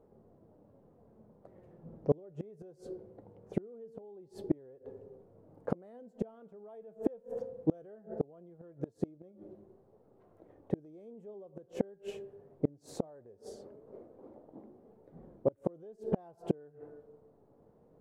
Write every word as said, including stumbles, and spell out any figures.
The Lord Jesus, through his Holy Spirit, commands John to write a fifth letter, the one you heard this evening, to the angel of the church in Sardis. But for this pastor,